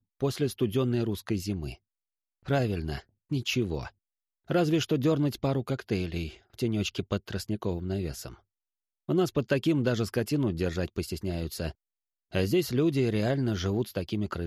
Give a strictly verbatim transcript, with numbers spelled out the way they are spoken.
после студенной русской зимы. Правильно, ничего. Разве что дернуть пару коктейлей в тенечке под тростниковым навесом. У нас под таким даже скотину держать постесняются, а здесь люди реально живут с такими крышами.